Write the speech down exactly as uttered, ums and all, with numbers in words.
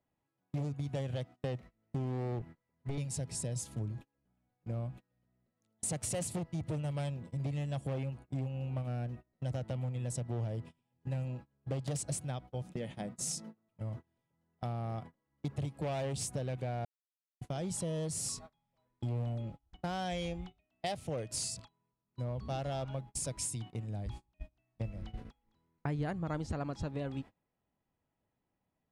you will be directed to being successful, no? Successful people naman, hindi nila nakuha yung, yung mga natatamo nila sa buhay ng by just a snap of their hands, no? Uh, it requires talaga sacrifices, yung time, efforts, no, para mag-succeed in life. Ganun. Ayan, maraming salamat sa very